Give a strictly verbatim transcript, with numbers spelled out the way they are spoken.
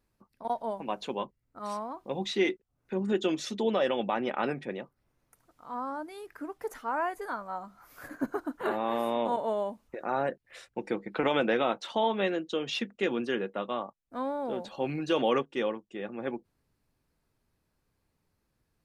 어, 어, 한번 맞춰봐. 어? 어, 혹시 평소에 좀 수도나 이런 거 많이 아는 편이야? 아니, 그렇게 잘 알진 않아. 어, 아, 어, 아, 오케이, 오케이. 그러면 내가 처음에는 좀 쉽게 문제를 냈다가 좀 어. 점점 어렵게 어렵게 한번 해볼게.